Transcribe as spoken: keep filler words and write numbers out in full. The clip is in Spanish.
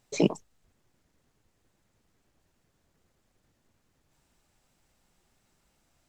decimos.